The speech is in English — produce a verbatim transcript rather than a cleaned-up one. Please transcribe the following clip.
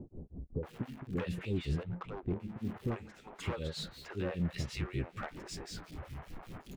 Red features and clothing brings them close to their Assyrian practices.